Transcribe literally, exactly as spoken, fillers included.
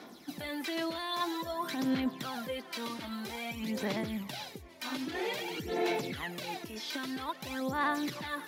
Mpenzi wangu hanipa vitu amazing, amazing. Anikisha nokewa